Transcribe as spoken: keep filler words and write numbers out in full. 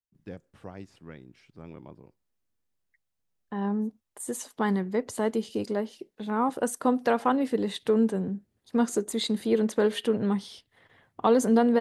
der Price Range, sagen wir mal so? Ähm, das ist auf meiner Website. Ich gehe gleich rauf. Es kommt darauf an, wie viele Stunden. Ich mache so zwischen vier und zwölf Stunden mache ich alles und dann